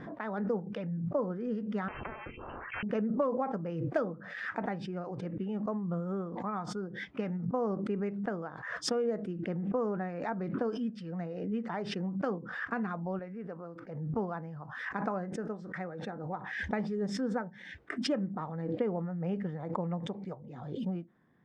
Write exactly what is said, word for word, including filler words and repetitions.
台湾都有健保，你去行健保我都袂倒，啊，但是哦，有一个朋友讲无，黄老师健保伫要倒啊，所以咧伫健保咧还袂倒以前咧，你才先倒，啊，若无咧你就无健保安尼吼，啊，当然这都是开玩笑的话，但是呢，事实上健保呢，对我们每一个人来讲都足重要的，因为